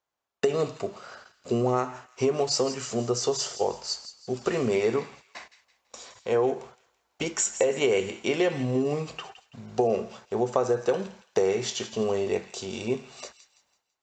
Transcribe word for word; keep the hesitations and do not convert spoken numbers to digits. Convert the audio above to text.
tempo com a remoção de fundo das suas fotos. O primeiro é o PixLR. Ele é muito bom. Eu vou fazer até um teste com ele aqui